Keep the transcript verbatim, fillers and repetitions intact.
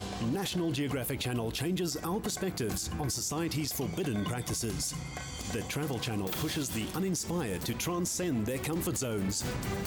National Geographic Channel changes our perspectives on society's forbidden practices. The Travel Channel pushes the uninspired to transcend their comfort zones.